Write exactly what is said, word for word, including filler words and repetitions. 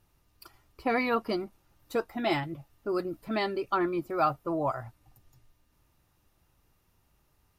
Terryokhin took command, who would command the army throughout the war.